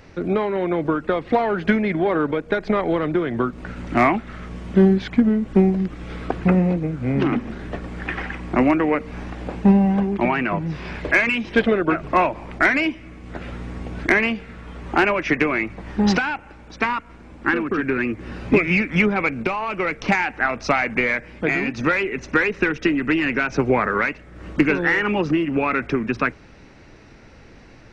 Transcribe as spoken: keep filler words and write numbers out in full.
No, no, no, Bert. Uh, flowers do need water, but that's not what I'm doing, Bert. Oh? Hmm. I wonder what... Oh, I know. Ernie? Just a minute, Bert. Uh, oh, Ernie? Ernie? I know what you're doing. Stop! Stop! I know what you're doing. You, you, you have a dog or a cat outside there, I and do? it's very it's very thirsty, and you're bringing a glass of water, right? Because oh. animals need water too, just like...